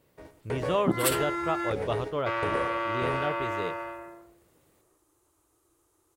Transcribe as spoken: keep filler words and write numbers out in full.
নিজৰ জয়যাত্ৰা অব্যাহত ৰাখি লিয়েণ্ডাৰ পেজে